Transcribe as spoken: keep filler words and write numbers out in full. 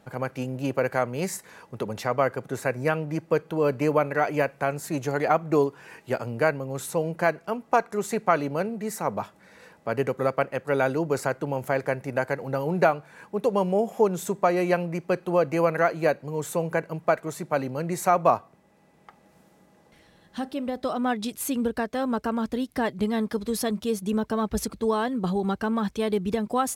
Mahkamah Tinggi pada Khamis untuk mencabar keputusan Yang di-Pertua Dewan Rakyat Tan Sri Johari Abdul yang enggan mengusungkan empat kerusi Parlimen di Sabah. Pada dua puluh lapan April lalu, Bersatu memfailkan tindakan undang-undang untuk memohon supaya Yang di-Pertua Dewan Rakyat mengusungkan empat kerusi Parlimen di Sabah. Hakim Dato' Amarjit Singh berkata Mahkamah terikat dengan keputusan kes di Mahkamah Persekutuan bahawa Mahkamah tiada bidang kuasa